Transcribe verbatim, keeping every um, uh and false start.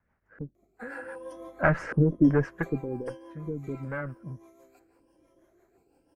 Absolutely despicable, that single good man.